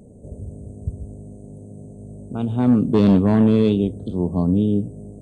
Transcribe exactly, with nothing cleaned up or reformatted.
من هم به عنوان یک روحانی